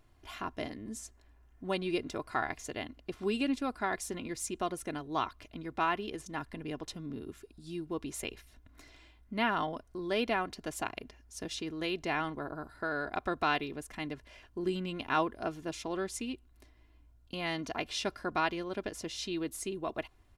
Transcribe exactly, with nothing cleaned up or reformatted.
happens when you get into a car accident. If we get into a car accident, your seatbelt is going to lock and your body is not going to be able to move. You will be safe. Now, lay down to the side. So she laid down where her, her upper body was kind of leaning out of the shoulder seat. And I shook her body a little bit so she would see what would happen.